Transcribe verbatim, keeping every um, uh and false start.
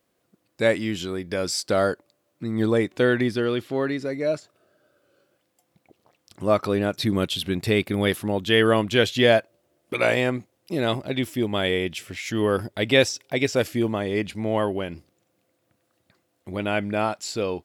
that usually does start in your late thirties, early forties, I guess. Luckily, not too much has been taken away from old J-Rome just yet, but I am, you know, I do feel my age for sure. I guess I guess I feel my age more when when I'm not so